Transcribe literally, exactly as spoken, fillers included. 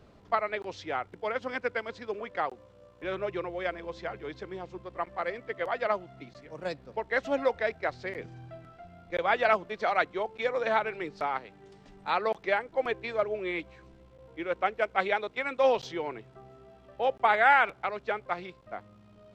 para negociar. Y por eso en este tema he sido muy cauto. Y yo, no, yo no voy a negociar, yo hice mis asuntos transparentes, que vaya a la justicia. Correcto. Porque eso es lo que hay que hacer, que vaya a la justicia. Ahora, yo quiero dejar el mensaje a los que han cometido algún hecho y lo están chantajeando. Tienen dos opciones: o pagar a los chantajistas